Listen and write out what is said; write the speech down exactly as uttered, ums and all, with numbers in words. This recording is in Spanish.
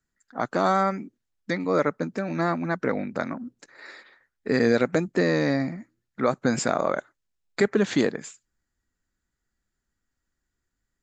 Acá tengo de repente una, una pregunta, ¿no? Eh, de repente lo has pensado, a ver, ¿qué prefieres?